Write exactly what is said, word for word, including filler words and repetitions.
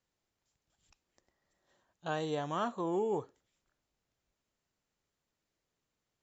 а я могу